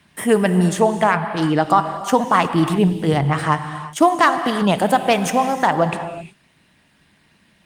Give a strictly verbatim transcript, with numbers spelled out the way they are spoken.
คือมันมีช่วงกลางปีแล้วก็ช่วงปลายปีที่พิมพ์เตือนนะคะช่วงกลางปีเนี่ยก็จะเป็นช่วงตั้งแต่วัน